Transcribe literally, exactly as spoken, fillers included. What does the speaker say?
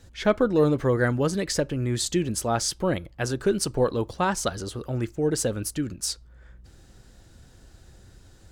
Shepherd learned the program wasn't accepting new students last spring, as it couldn't support low class sizes with only four to seven students.